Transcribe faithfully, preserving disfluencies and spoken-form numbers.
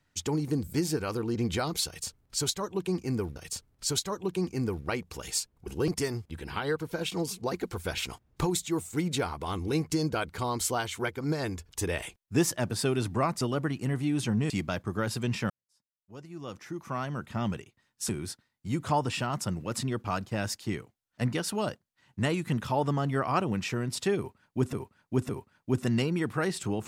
don't even visit other leading job sites. So start looking in the right. So start looking in the right place. With LinkedIn, you can hire professionals like a professional. Post your free job on linkedin dot com slash recommend today. This episode is brought to Celebrity Interviews are new to you by Progressive Insurance. Whether you love true crime or comedy, Suze, you call the shots on what's in your podcast queue. And guess what? Now you can call them on your auto insurance too with the, with the, with the Name Your Price tool.